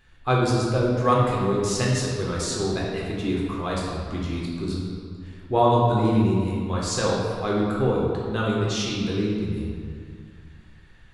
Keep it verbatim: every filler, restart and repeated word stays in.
I was as though drunken or insensate when I saw that effigy of Christ on Brigide's bosom. While not believing in him myself, I recoiled, knowing that she believed in him.